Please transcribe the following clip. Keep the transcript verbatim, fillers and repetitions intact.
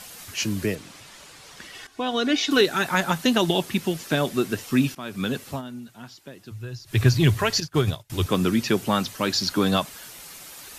bin? Well, initially, I, I think a lot of people felt that the free five-minute plan aspect of this, because, you know, prices going up. Look, on the retail plans, prices going up.